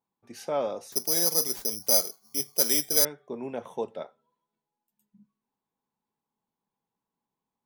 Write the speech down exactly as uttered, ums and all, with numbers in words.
se puede representar esta letra con una J.